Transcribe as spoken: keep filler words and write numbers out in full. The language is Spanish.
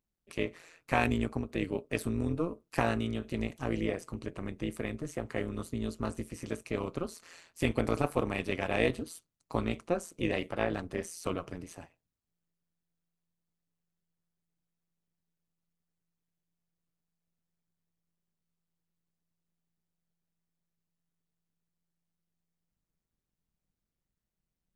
que cada niño, como te digo, es un mundo, cada niño tiene habilidades completamente diferentes y aunque hay unos niños más difíciles que otros, si encuentras la forma de llegar a ellos, conectas y de ahí para adelante es solo aprendizaje.